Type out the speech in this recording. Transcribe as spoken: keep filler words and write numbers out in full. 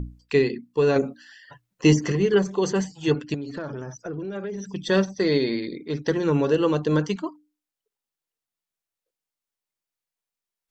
que puedan describir las cosas y optimizarlas. ¿Alguna vez escuchaste el término modelo matemático?